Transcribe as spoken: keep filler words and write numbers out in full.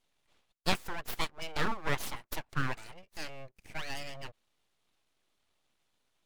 efforts that we know were set to put in in creating a